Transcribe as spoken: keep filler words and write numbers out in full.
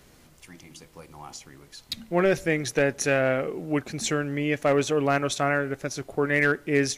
three teams they played in the last three weeks. One of the things that uh, would concern me if I was Orlando Steiner, the defensive coordinator, is